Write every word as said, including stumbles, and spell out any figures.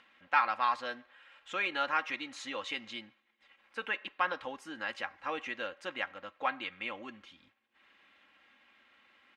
很大的发生，所以呢，他决定持有现金。这对一般的投资人来讲，他会觉得这两个的关联没有问题。